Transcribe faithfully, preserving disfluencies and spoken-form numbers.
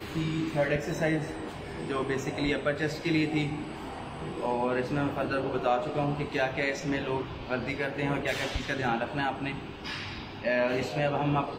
Third exercise जो basically upper chest के लिए थी, और इसमें मैं फर्दर को बता चुका हूँ कि क्या क्या इसमें लोग गलती करते हैं और क्या क्या चीज़ का ध्यान रखना है आपने। इसमें अब हम आप